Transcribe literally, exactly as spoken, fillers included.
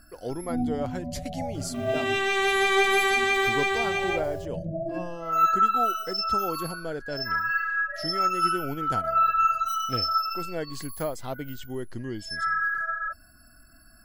어루만져야 할 책임이 있습니다. 그것도 안고 가야죠. 아, 그리고 에디터가 어제 한 말에 따르면 중요한 얘기들 오늘 다 나온답니다. 네, 그것은 알기 싫다 사백이십오 회 금요일 순서입니다.